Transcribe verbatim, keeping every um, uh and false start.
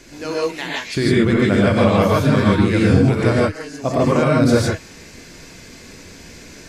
Se ve que la Cámara de la mayoría demócrata aprobará las